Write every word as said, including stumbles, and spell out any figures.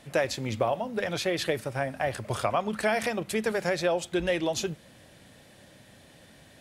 Tijdse Mies Bouwman. De N R C schreef dat hij een eigen programma moet krijgen. En op Twitter werd hij zelfs de Nederlandse